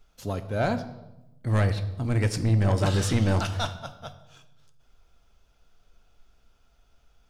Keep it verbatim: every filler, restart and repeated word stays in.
Like that? Right. I'm going to get some emails on this email.